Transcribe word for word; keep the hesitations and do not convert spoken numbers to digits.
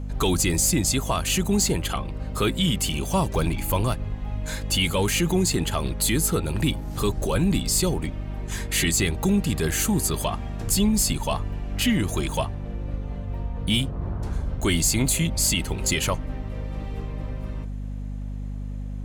构建信息化施工现场和一体化管理方案，提高施工现场决策能力和管理效率，实现工地的数字化、精细化、智慧化。一、轨行区系统介绍。